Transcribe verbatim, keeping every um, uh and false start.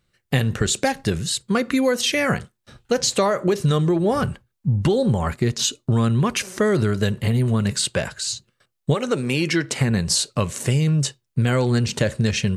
And perspectives might be worth sharing. Let's start with number one. Bull markets run much further than anyone expects. One of the major tenets of famed Merrill Lynch technician